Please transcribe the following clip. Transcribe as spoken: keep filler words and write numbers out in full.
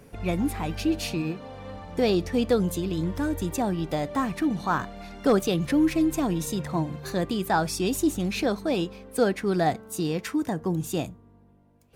人才支持，对推动吉林高级教育的大众化、构建终身教育系统和缔造学习型社会做出了杰出的贡献。